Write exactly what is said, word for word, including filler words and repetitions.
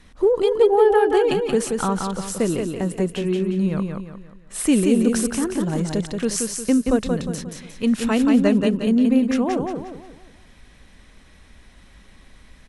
"Who in the world are they?" Chris asked of Silly as they drew near. Silly looked scandalized at Chris's impertinence in finding them in any way droll.